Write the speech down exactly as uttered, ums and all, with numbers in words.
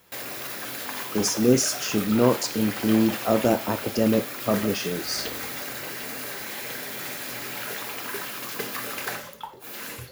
This list should not include other academic publishers.